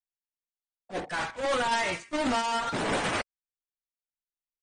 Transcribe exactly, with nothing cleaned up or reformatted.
Coca-Cola, espuma.